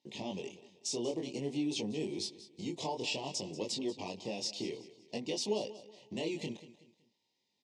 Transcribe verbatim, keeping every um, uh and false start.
comedy, celebrity interviews, or news, you call the shots on what's in your podcast queue. And guess what? Now you can